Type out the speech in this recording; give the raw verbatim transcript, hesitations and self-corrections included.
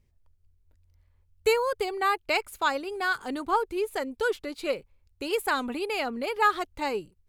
તેઓ તેમના ટેક્સ ફાઇલિંગના અનુભવથી સંતુષ્ટ છે, તે સાંભળીને અમને રાહત થઈ.